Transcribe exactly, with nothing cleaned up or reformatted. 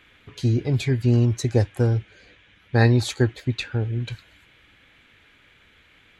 He intervened to get the manuscript returned.